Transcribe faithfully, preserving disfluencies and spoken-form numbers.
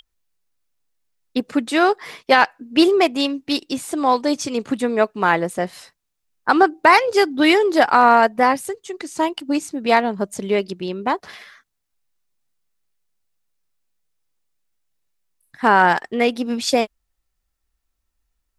İpucu ya bilmediğim bir isim olduğu için ipucum yok maalesef. Ama bence duyunca aa dersin çünkü sanki bu ismi bir yerden hatırlıyor gibiyim ben. Ha ne gibi bir şey